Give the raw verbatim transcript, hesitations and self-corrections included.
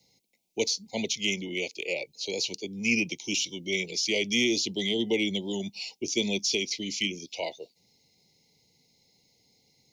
what's how much gain do we have to add? So that's what the needed acoustical gain is. The idea is to bring everybody in the room within, let's say, three feet of the talker.